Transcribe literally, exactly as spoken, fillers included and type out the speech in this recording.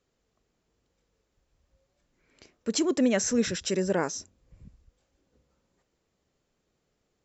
почему ты меня слышишь через раз